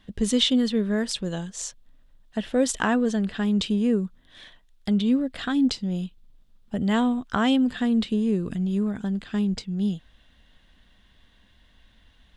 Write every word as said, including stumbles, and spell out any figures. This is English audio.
The position is reversed with us. At first I was unkind to you, and you were kind to me, but now I am kind to you, and you are unkind to me.